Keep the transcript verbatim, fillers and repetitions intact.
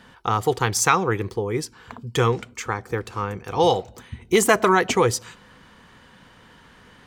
Uh, full-time salaried employees don't track their time at all. Is that the right choice?